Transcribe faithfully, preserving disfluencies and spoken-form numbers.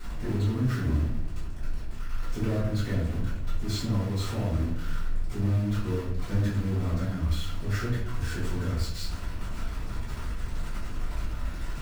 It was a wintry one. The darkness gathered, the snow was falling, the winds were plentifully about the house, or shook with fitful gusts.